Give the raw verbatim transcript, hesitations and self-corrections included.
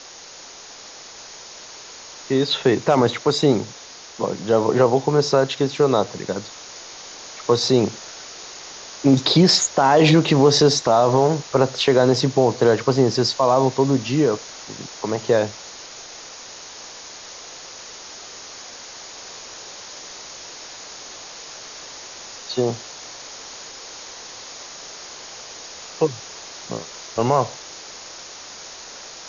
Isso, feio. Tá, mas tipo assim, ó, já, vou- já vou começar a te questionar, tá ligado? Tipo assim, em que estágio que vocês estavam pra chegar nesse ponto, tá ligado? Tipo assim, vocês falavam todo dia, como é que é? Sim. Pô, normal.